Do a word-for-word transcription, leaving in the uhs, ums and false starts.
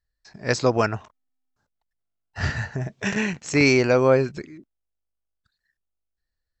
Es lo bueno. Sí, luego es